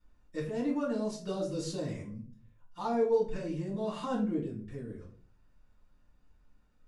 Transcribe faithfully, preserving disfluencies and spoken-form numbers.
If anyone else does the same, I will pay him a hundred imperial.